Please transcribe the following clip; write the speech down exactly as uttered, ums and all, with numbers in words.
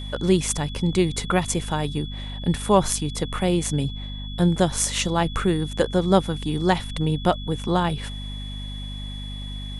at least I can do to gratify you and force you to praise me, and thus shall I prove that the love of you left me but with life.